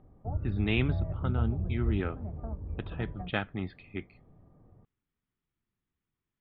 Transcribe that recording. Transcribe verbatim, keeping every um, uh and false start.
His name is a pun on Urio, a type of Japanese cake.